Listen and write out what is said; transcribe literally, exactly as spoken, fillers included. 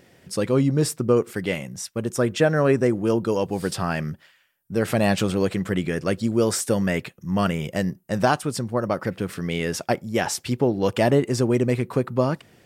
It's like, oh, you missed the boat for gains. But it's like generally they will go up over time. Their financials are looking pretty good. Like you will still make money. And and that's what's important about crypto for me is, I, yes, people look at it as a way to make a quick buck.